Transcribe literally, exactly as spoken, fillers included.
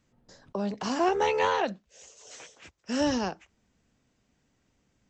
Und oh mein Gott!